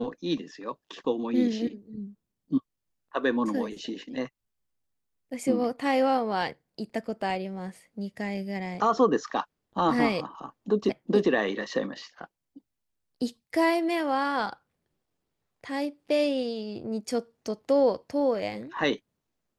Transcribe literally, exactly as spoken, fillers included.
いいですよ。気候もうんいいし、うんうん。うん、食べ物も美味そうですしいね。ね。私うん。も台湾は行ったことあります。にかいぐらい。あ、そうですか。あはははい。は。どち、どい、ちらへいらっしゃいました？いっかいめは台北にちょっとと桃園はい。